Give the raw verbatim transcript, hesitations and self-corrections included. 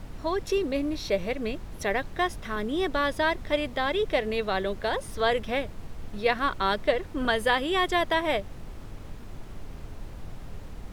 हो Chi Minh शहर में सड़क का स्थानीय बाजार खरीदारी करने वालों का स्वर्ग है। यहाँ आकर मज़ा ही आ जाता है।